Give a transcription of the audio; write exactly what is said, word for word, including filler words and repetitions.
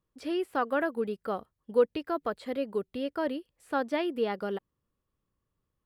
ଝେଇ ଶଗଡ଼ଗୁଡ଼ିକ ଗୋଟିକ ପଛରେ ଗୋଟିଏ କରି ସଜାଇ ଦିଆଗଲା ।